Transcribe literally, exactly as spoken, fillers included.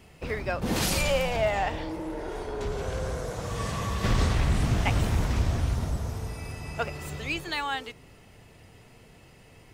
Here we go. Yeah. Nice. Okay, so the reason I wanted to